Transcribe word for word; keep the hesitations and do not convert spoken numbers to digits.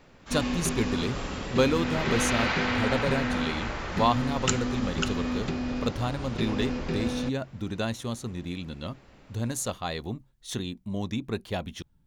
ഛത്തീസ്ഗഡിലെ ബലോദബസാർ ഭടപര ജില്ലയിൽ വാഹനാപകടത്തിൽ മരിച്ചവർക്ക് പ്രധാനമന്ത്രിയുടെ ദേശീയ ദുരിതാശ്വാസ നിധിയിൽ നിന്ന് ധനസഹായവും ശ്രീ മോദി പ്രഖ്യാപിച്ചു.